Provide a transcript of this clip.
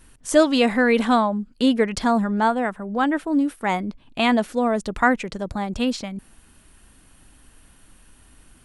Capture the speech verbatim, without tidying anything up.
Sylvia hurried home, eager to tell her mother of her wonderful new friend and of Flora's departure to the plantation.